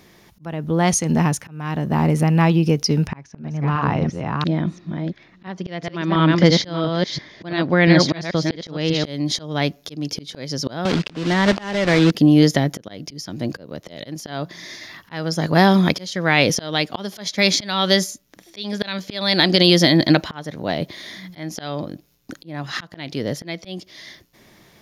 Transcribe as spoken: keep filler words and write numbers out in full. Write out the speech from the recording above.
But a blessing that has come out of that is that now you get to impact so many lives. Yeah. Yeah. I, I have to give that to my mom because she'll, when I, we're in a stressful situation, she'll like give me two choices. Well, you can be mad about it or you can use that to like do something good with it. And so I was like, well, I guess you're right. So like all the frustration, all this things that I'm feeling, I'm going to use it in, in a positive way. And so, you know, how can I do this? And I think